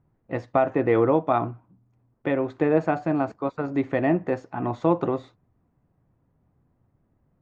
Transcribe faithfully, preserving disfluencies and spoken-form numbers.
es parte de Europa, pero ustedes hacen las cosas diferentes a nosotros.